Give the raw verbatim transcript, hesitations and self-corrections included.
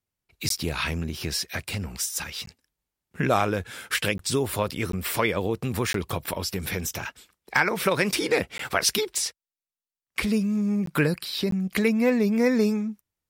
ist ihr heimliches Erkennungszeichen. Lale streckt sofort ihren feuerroten Wuschelkopf aus dem Fenster. »Hallo, Florentine, was gibt's?« »Kling, Glöckchen, klingelingeling«,